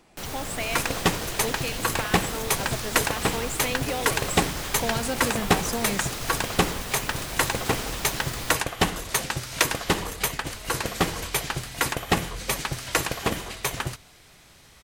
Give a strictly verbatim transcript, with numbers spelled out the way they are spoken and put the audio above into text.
consegue com que eles façam as apresentações sem violência. Com as apresentações...